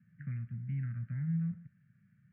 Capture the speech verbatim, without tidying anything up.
piccolo tubino rotondo